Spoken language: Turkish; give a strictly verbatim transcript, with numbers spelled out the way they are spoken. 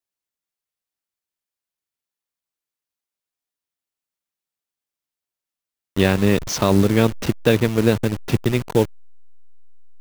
Yani saldırgan tip derken böyle hani tipinin kork